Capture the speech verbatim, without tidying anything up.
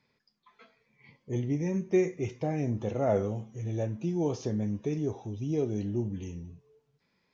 El vidente está enterrado en el antiguo cementerio judío de Lublin.